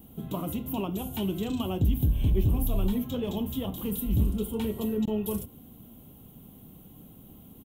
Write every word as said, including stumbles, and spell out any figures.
Les parasites font la merde, on devient maladif. Et je pense à la mif, je dois les rendre fiers, précis, je vise le sommet comme les Mongols.